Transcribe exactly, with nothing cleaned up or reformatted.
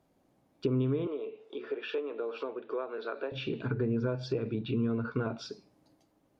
Тем не менее, их решение должно быть главной задачей Организации Объединенных Наций.